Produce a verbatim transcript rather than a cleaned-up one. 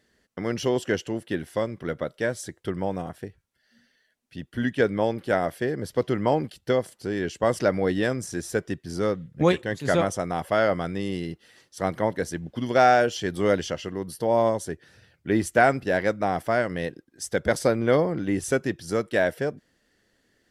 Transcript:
Moi, une chose que je trouve qui est le fun pour le podcast, c'est que tout le monde en fait. Puis plus qu'il y a de monde qui en fait, mais c'est pas tout le monde qui t'offre. Je pense que la moyenne, c'est sept épisodes. Oui, quelqu'un qui commence ça. à en faire, à un moment donné, il se rend compte que c'est beaucoup d'ouvrages, c'est dur d'aller chercher de l'autre histoire. C'est... Là, il stand puis il arrête d'en faire. Mais cette personne-là, les sept épisodes qu'elle a fait,